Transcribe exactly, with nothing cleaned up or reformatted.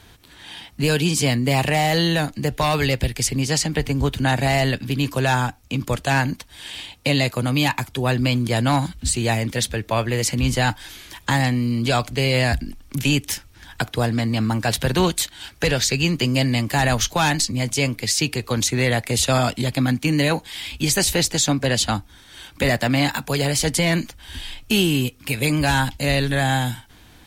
d'origen, d'arrel de poble, perquè Senija sempre ha tingut una arrel vinícola important. En l'economia actualment ja no. Si ja entres pel poble de Senija, en lloc de dit, actualment n'hi ha mancals perduts, però seguint tinguent encara uns quants, n'hi ha gent que sí que considera que això hi ha que mantindre-ho, i aquestes festes són per això, per a també apoyar a aquesta gent i que venga el...